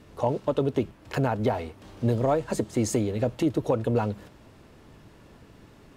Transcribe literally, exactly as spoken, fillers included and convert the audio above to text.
ของออโตเมติกขนาดใหญ่หนึ่งร้อยห้าสิบซีซีนะครับที่ทุกคนกำลัง